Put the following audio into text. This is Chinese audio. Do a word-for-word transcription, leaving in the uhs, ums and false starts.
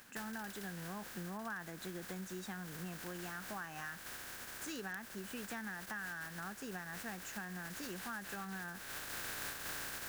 装到这个 Rimowa 的这个登机箱里面，不会压坏呀。自己把它提去加拿大啊，然后自己把它拿出来穿啊，自己化妆啊。